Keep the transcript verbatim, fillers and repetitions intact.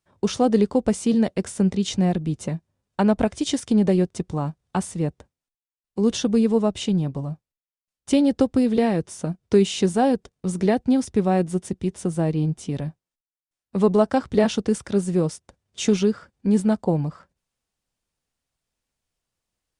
ушла далеко по сильно эксцентричной орбите. Она практически не дает тепла, а свет. Лучше бы его вообще не было. Тени то появляются, то исчезают, взгляд не успевает зацепиться за ориентиры. В облаках пляшут искры звезд, чужих, незнакомых.